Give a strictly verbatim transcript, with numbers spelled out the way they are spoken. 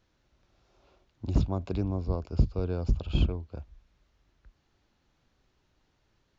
не смотри назад история страшилка